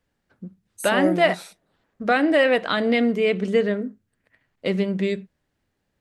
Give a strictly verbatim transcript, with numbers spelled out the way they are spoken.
Ben Sonra. de ben de evet annem diyebilirim. Evin büyük